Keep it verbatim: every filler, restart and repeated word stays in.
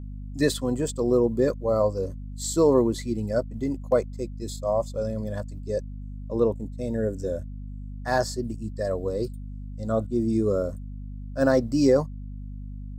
this one just a little bit while the silver was heating up. It didn't quite take this off, so I think I'm going to have to get a little container of the acid to eat that away. And I'll give you a, an idea